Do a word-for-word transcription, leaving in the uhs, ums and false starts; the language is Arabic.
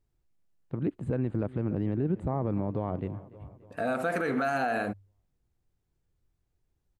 طب ليه بتسألني في الافلام القديمة؟ ليه بتصعب الموضوع علينا؟ انا فاكرك بقى يعني